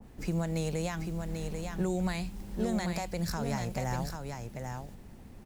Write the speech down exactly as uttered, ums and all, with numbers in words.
พิมพ์วันนี้หรือยังพิมพ์วันนี้หรือยังรู้ไหมเรื่องนั้นกลายเป็นข่าวใหญ่ไปแล้วข่าวใหญ่ไปแล้ว